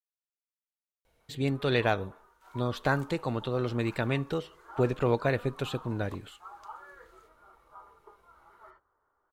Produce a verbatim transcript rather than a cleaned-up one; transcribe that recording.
Es bien tolerado, no obstante, como todos los medicamentos, puede provocar efectos secundarios.